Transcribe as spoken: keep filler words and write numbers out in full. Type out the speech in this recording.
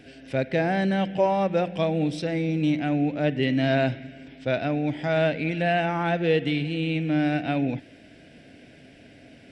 فكان قاب قوسين أو أدنى فأوحى إلى عبده ما أوحى.